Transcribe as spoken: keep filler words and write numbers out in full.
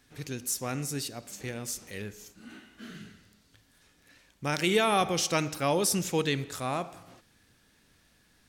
Kapitel zwanzig ab Vers elf. Maria aber stand draußen vor dem Grab